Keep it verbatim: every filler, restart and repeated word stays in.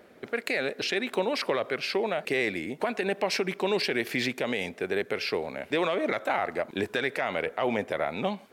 Perché se riconosco la persona che è lì, quante ne posso riconoscere fisicamente delle persone? Devono avere la targa. Le telecamere aumenteranno,